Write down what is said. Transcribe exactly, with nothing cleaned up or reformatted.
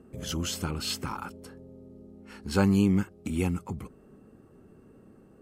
zůstal stát. Za ním jen oblouk.